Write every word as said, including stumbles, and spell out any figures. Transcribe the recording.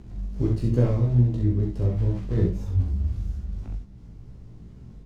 Wyt ti dal yn mynd i fwyta bob peth?